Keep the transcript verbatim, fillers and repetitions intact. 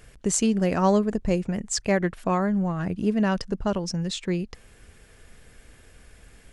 The seed lay all over the pavement, scattered far and wide, even out to the puddles in the street.